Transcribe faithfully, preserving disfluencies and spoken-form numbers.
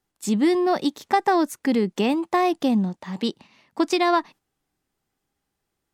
自分の生き方を作る原体験の旅、こちらは